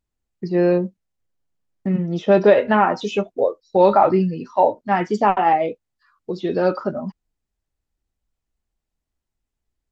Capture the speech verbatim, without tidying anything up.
我觉得，嗯，你说的对，那就是火火搞定了以后，那接下来我觉得可能